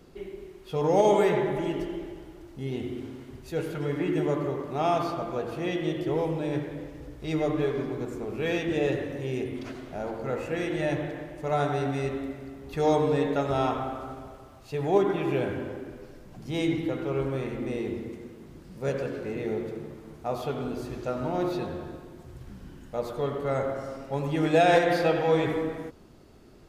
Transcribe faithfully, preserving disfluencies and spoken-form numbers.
суровый вид, и все, что мы видим вокруг нас, облачения темные, и во время богослужения, и э, украшения в храме имеют темные тона. Сегодня же, день, который мы имеем в этот период, особенно светоносен, поскольку он является собой